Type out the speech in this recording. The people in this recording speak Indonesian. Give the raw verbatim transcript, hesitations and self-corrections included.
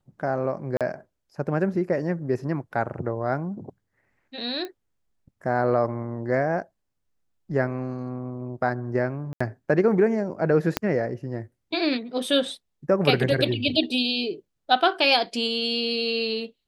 Kalau nggak satu macam sih kayaknya biasanya mekar doang. Mm-mm. Kalau nggak yang panjang. Nah, tadi kamu bilang yang ada ususnya ya isinya. Mm-mm, usus. Itu aku baru Kayak dengar gede-gede nih. gitu di apa kayak di